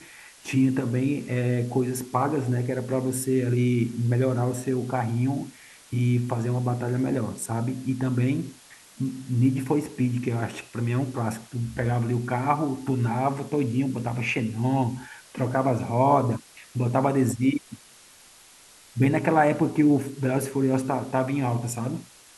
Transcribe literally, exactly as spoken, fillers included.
Tinha também é, coisas pagas, né? Que era para você ali melhorar o seu carrinho e fazer uma batalha melhor, sabe? E também Need for Speed, que eu acho que para mim é um clássico. Tu pegava ali o carro, tunava todinho, botava xenon, trocava as rodas, botava adesivo. Bem naquela época que o Velozes e Furiosos ta- tava em alta, sabe?